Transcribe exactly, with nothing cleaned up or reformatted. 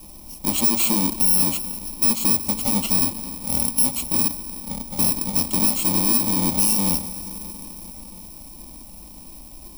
as also as also a potential uh, expert, but, but there is a little bit of